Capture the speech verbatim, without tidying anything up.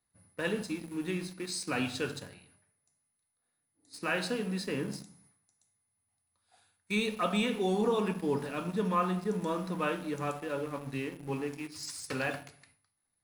पहली चीज मुझे इस पे स्लाइसर चाहिए। स्लाइसर इन द सेंस कि अब ये ओवरऑल रिपोर्ट है। अब मुझे मान लीजिए मंथ वाइज यहाँ पे अगर हम दे बोले कि सेलेक्ट